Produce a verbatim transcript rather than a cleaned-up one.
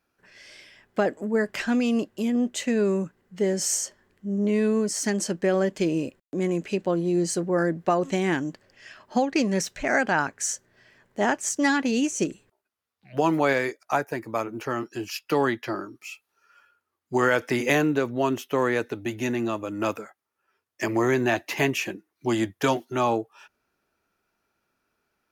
But we're coming into this new sensibility. Many people use the word both and. Holding this paradox, that's not easy. One way I think about it in, term, in story terms, we're at the end of one story at the beginning of another. And we're in that tension where you don't know